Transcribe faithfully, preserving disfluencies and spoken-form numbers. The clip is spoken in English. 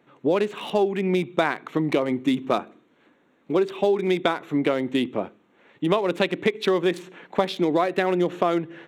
What is holding me back from going deeper? What is holding me back from going deeper? You might want to take a picture of this question or write it down on your phone.